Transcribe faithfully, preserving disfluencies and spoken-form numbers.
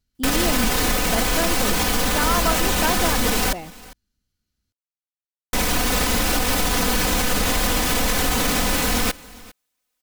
ಇಲ್ಲಿ ತರಕಾರಿಗಳು ಯಾವಾಗಲೂ ತಾಜಾ ಆಗಿರುತ್ತೆ.